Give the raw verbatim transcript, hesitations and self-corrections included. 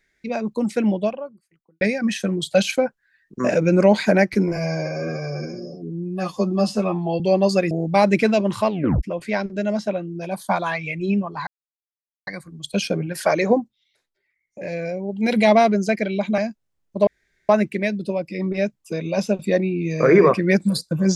دي بقى بتكون في المدرج في الكلية مش في المستشفى. آه، مم. بنروح هناك ن- ناخد مثلا موضوع نظري، وبعد كده بنخلص لو في عندنا مثلا لف على عيانين ولا حاجة في المستشفى بنلف عليهم. آه، وبنرجع بقى بنذاكر اللي احنا. وطبعا الكميات بتبقى كميات للأسف يعني آه، رهيبة. كميات مستفزة